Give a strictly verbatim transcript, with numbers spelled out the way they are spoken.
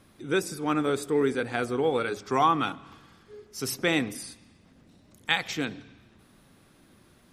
This is one of those stories that has it all. It has drama, suspense, action.